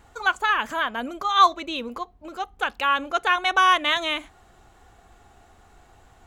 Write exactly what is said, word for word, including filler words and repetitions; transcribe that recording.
มึงรักสะอาดขนาดนั้นมึงก็เอาไปดิมึงก็มึงก็จัดการมึงก็จ้างแม่บ้านนะไง